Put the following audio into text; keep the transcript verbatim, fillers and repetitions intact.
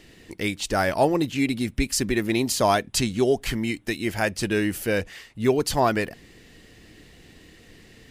each day. I wanted you to give Bix a bit of an insight to your commute that you've had to do for your time at